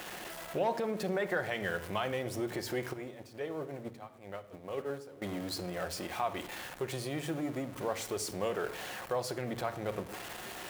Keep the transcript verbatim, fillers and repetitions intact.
Welcome to Maker Hangar. My name's Lucas Weekly, and today we're going to be talking about the motors that we use in the R C hobby, which is usually the brushless motor. We're also going to be talking about the